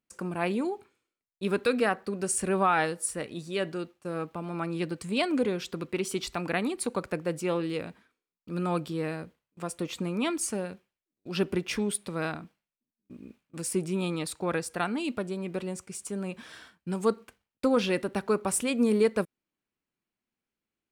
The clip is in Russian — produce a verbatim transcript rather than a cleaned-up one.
раю, и в итоге оттуда срываются и едут, по-моему, они едут в Венгрию, чтобы пересечь там границу, как тогда делали многие восточные немцы, уже предчувствуя воссоединение скорой страны и падение Берлинской стены. Но вот тоже это такое последнее лето